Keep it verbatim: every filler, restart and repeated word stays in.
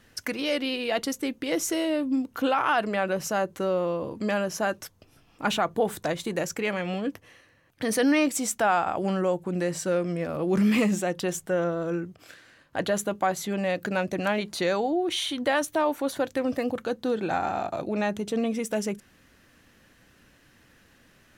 Scrierii acestei piese clar mi-a lăsat, uh, mi-a lăsat așa pofta, știi, de a scrie mai mult. Însă nu exista un loc unde să-mi urmez această, această pasiune când am terminat liceu și de asta au fost foarte multe încurcături. La U N A T C nu exista secție.